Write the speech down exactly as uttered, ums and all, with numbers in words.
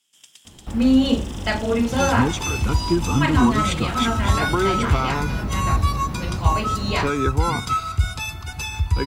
มีแต่โปรดิวเซอร์อะมันทำงานอย่างเงี้ยมันทำงานแบบใจหายอะทำงานแบบเหมือนขอไปทีอะ